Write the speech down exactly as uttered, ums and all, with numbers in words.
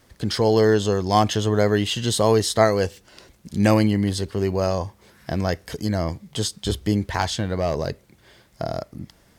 controllers or launchers or whatever, you should just always start with knowing your music really well and like, you know, just, just being passionate about like uh,